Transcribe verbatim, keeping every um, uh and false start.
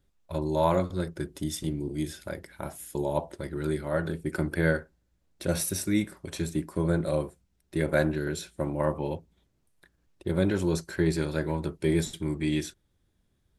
a lot of like the D C movies like have flopped like really hard. If you compare Justice League, which is the equivalent of the Avengers from Marvel, the Avengers was crazy. It was like one of the biggest movies.